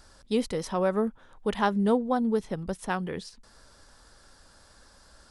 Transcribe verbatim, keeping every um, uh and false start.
Eustace, however, would have no one with him but Saunders.